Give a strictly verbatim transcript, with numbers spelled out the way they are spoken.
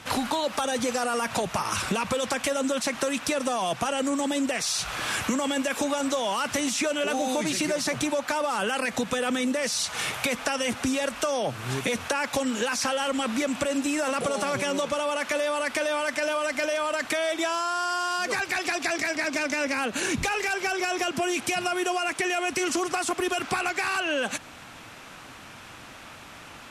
jugó para llegar a la Copa. La pelota quedando el sector izquierdo para Nuno Mendes. Nuno Mendes jugando. Atención, el agujo Vicida y se equivocaba. La recupera Mendes, que está despierto. Está con las alarmas bien prendidas. La pelota oh. va quedando para Barakele, Barakele, Barakele, Barakele, Barakele. Gal, gal, gal, gal, gal, gal, gal, gal, gal, gal, gal, gal, gal, gal, por izquierda vino Barakele, ha metido el zurdazo, primer palo, gal.